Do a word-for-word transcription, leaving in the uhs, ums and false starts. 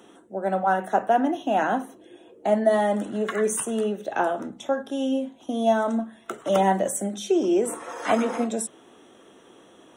We're gonna wanna cut them in half. And then you've received um, turkey, ham, and some cheese. And you can just